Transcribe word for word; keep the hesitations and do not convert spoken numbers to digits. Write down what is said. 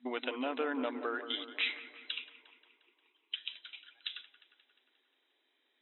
with another number each.